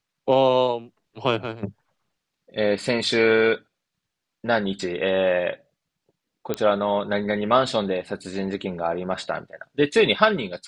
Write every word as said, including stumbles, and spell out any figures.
ああ、はいはいはい。えー先週何日、えーこちらの何々マンションで殺人事件がありましたみたいな。で、ついに犯人が